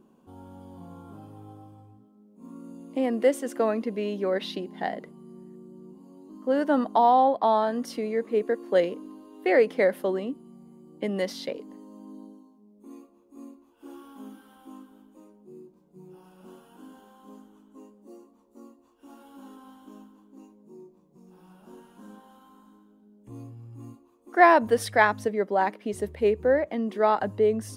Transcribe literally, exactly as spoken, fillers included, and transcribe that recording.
And this is going to be your sheep head. Glue them all onto your paper plate very carefully in this shape. Grab the scraps of your black piece of paper and draw a big